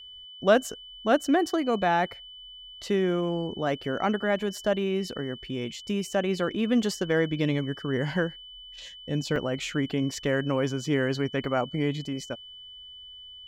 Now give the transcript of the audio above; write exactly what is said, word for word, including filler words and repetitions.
let's let's mentally go back to like your undergraduate studies or your PhD studies, or even just the very beginning of your career. Insert like shrieking scared noises here as we think about PhD stuff.